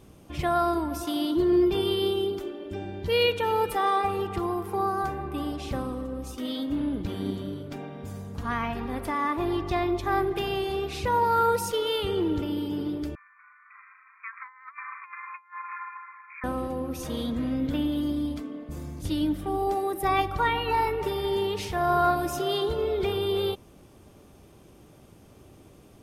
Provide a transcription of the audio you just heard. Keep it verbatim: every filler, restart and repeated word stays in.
手心里，宇宙在诸佛的手心里，快乐在真诚的手心里，手心里，幸福在宽仁的手心里。